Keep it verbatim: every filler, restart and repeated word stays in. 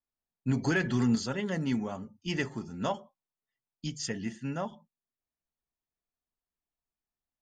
Negra-d ur neẓri aniwa i d akud-nneɣ, i d tallit-nneɣ?